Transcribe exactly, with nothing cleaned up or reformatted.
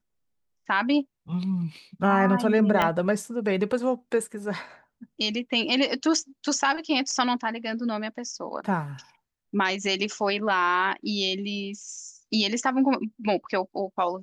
sabe? Hum. Ah, eu não tô Ai, menina. lembrada, mas tudo bem, depois eu vou pesquisar. Ele tem, ele, tu, tu sabe quem é, tu só não tá ligando o nome à pessoa. Tá. Mas ele foi lá e eles, e eles estavam com, bom, porque o, o Paulo